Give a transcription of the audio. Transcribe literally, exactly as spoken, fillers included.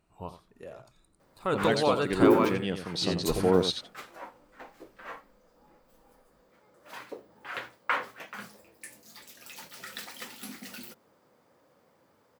哇 ，Yeah， 他的动画在台湾也很红。